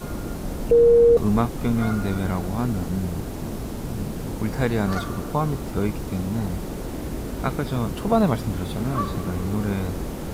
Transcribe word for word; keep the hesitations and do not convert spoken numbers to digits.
음악경연대회라고 하는 울타리 안에 저도 포함이 되어 있기 때문에 아까 저 초반에 말씀드렸잖아요. 제가 이 노래